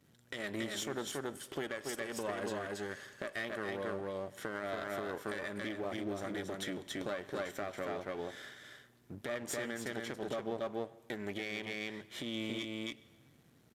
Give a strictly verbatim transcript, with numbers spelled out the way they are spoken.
And he and sort of sort of played that stabilizer, stabilizer that anchor, that anchor role, role for, uh, for, for Embiid while he was unable to, to play, play foul trouble. trouble. Ben Simmons, the triple double double in the game. He